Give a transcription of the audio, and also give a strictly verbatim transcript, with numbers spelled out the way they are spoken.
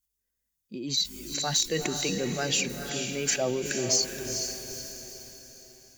It is faster to take the bus to Mayflower Place.